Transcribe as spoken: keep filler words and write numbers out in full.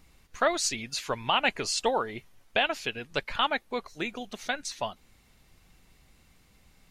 Proceeds from Monica's story benefited the Comic Book Legal Defense Fund.